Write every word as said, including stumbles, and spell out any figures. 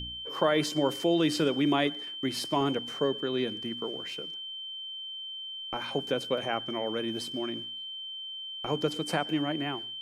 Christ more fully so that we might respond appropriately in deeper worship. I hope that's what happened already this morning. I hope that's what's happening right now.